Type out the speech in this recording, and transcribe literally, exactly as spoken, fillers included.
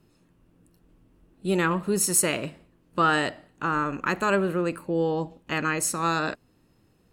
you know, who's to say? But um, I thought it was really cool. And I saw